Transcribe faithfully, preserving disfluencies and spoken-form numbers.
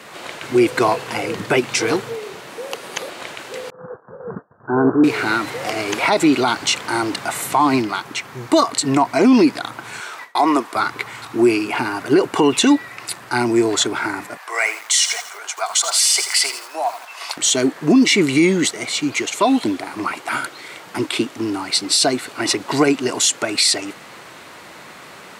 We've got a bait drill, and we have a heavy latch and a fine latch. But not only that, on the back we have a little puller tool, and we also have a braid stripper as well, so that's six in one. So once you've used this, you just fold them down like that and keep them nice and safe, and it's a great little space saver.